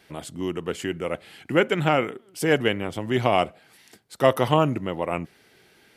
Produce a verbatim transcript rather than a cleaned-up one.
Gud och beskyddare. Du vet den här sedvänjan som vi har, skaka hand med varandra.